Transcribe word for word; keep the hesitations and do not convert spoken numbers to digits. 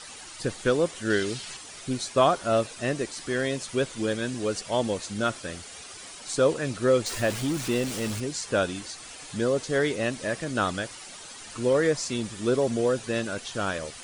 To Philip Drew, whose thought of and experience with women was almost nothing, so engrossed had he been in his studies, military and economic, Gloria seemed little more than a child.